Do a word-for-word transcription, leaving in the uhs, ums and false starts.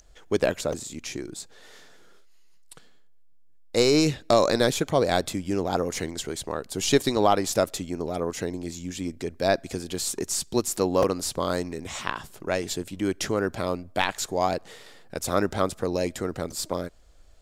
with the exercises you choose. A, oh, and I should probably add to unilateral training is really smart. So shifting a lot of your stuff to unilateral training is usually a good bet because it just, it splits the load on the spine in half, right? So if you do a two hundred pound back squat, that's one hundred pounds per leg, two hundred pounds of spine.